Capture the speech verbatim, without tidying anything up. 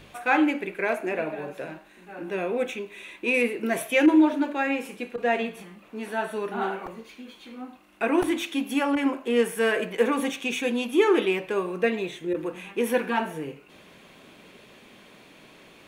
Пасхальная прекрасная работа. Да. Да, очень. И на стену можно повесить и подарить, не зазорно. А розочки из чего? Розочки делаем из... Розочки еще не делали, это в дальнейшем из органзы.